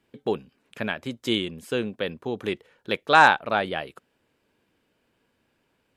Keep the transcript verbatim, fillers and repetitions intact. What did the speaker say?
ญี่ปุ่นขณะที่จีนซึ่งเป็นผู้ผลิตเหล็กกล้ารายใหญ่